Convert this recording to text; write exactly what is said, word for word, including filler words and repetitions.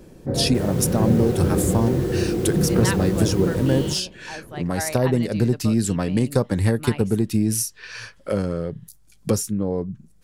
شيء أنا بستعمله to have fun, to express my visual image, like, my styling abilities, and my makeup and hair capabilities. Uh, بس إنه